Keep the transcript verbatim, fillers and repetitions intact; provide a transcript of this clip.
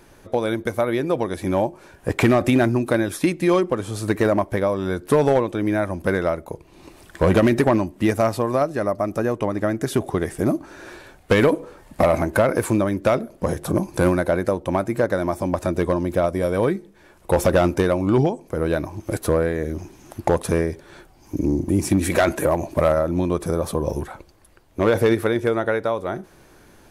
poder empezar viendo, porque si no es que no atinas nunca en el sitio y por eso se te queda más pegado el electrodo o no terminas de romper el arco. Lógicamente cuando empiezas a soldar ya la pantalla automáticamente se oscurece, ¿no? Pero para arrancar es fundamental, pues esto, ¿no? Tener una careta automática, que además son bastante económicas a día de hoy, cosa que antes era un lujo, pero ya no. Esto es un coste insignificante, vamos, para el mundo este de la soldadura. No voy a hacer diferencia de una careta a otra, ¿eh?